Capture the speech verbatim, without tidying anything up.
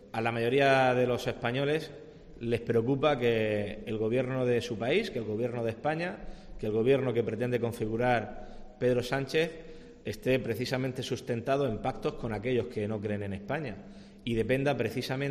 A la mayoría de los españoles les preocupa que el gobierno de su país, que el gobierno de España, que el gobierno que pretende configurar Pedro Sánchez esté precisamente sustentado en pactos con aquellos que no creen en España y dependa precisamente